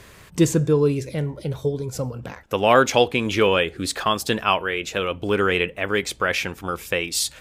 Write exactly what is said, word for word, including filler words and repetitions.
disabilities and, and holding someone back. The large hulking joy, whose constant outrage had obliterated every expression from her face,